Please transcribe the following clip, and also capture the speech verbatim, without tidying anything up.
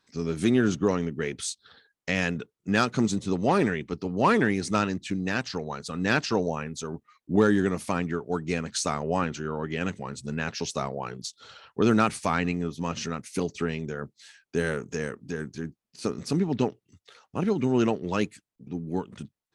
So the vineyard is growing the grapes, and now it comes into the winery, but the winery is not into natural wines. So natural wines are where you're going to find your organic style wines or your organic wines, the natural style wines, where they're not fining as much, they're not filtering. They're, they're, they're, they're, they're, so some people don't, a lot of people don't really don't like the word,